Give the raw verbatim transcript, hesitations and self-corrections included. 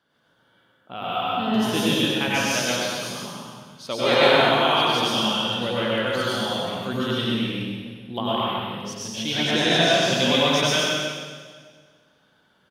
uh, decision at sex. So where they where their personal virginity line is. And she has to